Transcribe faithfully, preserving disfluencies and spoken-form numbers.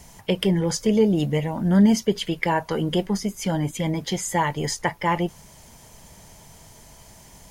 è che nello stile libero non è specificato in che posizione sia necessario staccare